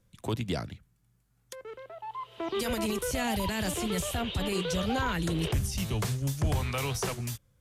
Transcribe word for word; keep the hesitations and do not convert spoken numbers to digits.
i quotidiani. Andiamo ad iniziare la rassegna stampa dei giornali. Il sito w w w punto ondarossa punto